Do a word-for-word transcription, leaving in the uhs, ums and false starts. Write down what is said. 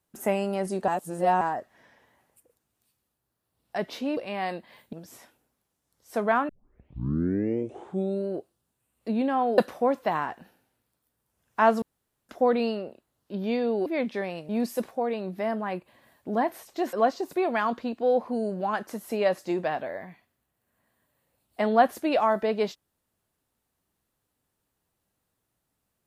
saying is, you guys, is that achieve and surround who, you know, support that as supporting you, your dream, you supporting them. Like, let's just, let's just be around people who want to see us do better. And let's be our biggest